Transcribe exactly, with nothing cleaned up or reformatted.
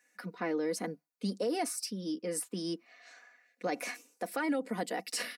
compilers, and the A S T is the, like, the final project